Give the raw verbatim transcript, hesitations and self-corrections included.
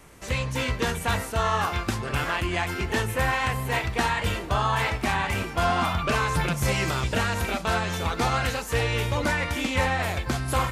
Gente dança só, Dona Maria que dança essa é carimbó, é carimbó. Braço pra cima, braço pra baixo, agora já sei como é que é.